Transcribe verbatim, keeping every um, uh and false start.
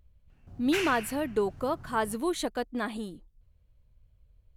मी माझं डोकं खाजवू शकत नाही.